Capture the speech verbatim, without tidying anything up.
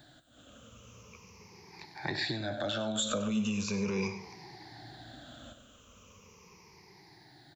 Афина, пожалуйста, выйди из игры.